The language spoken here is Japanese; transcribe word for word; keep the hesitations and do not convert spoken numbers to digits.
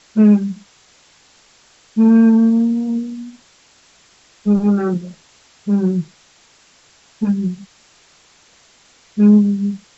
うん。うーん。そうなんだ。うん。うん。うん。